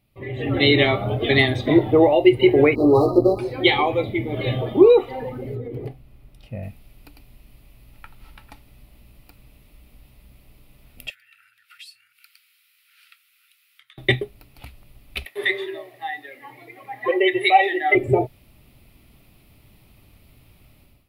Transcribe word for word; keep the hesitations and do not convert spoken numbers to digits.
made up banana skull. There were all these people waiting in line for this? Yeah, all those people over there. Woo! Okay. Fictional kind of. When they decided to take something.